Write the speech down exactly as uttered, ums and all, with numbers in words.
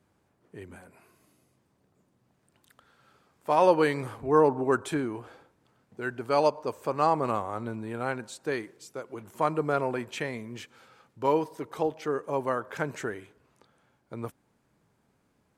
Amen. Following World War Two, there developed a phenomenon in the United States that would fundamentally change both the culture of our country and the